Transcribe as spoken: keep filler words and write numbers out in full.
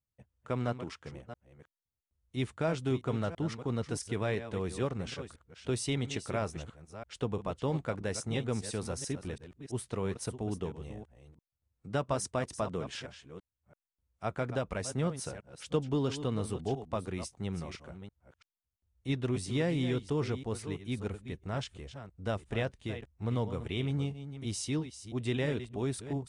комнатушками. И в каждую комнатушку натаскивает то зернышек, то семечек разных, чтобы потом, когда снегом все засыплет, устроиться поудобнее. Да поспать подольше. А когда проснется, чтоб было что на зубок погрызть немножко. И друзья ее тоже после игр в пятнашки, да в прятки, много времени и сил уделяют поиску